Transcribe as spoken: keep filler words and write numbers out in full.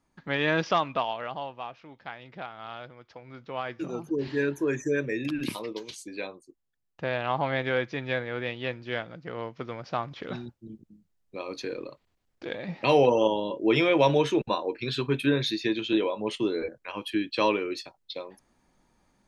每天上岛，然后把树砍一砍啊，什么虫子抓一抓，做一些做一些每日日常的东西这样子。对，然后后面就渐渐的有点厌倦了，就不怎么上去了。嗯，了解了。对，然后我我因为玩魔术嘛，我平时会去认识一些就是有玩魔术的人，然后去交流一下这样子。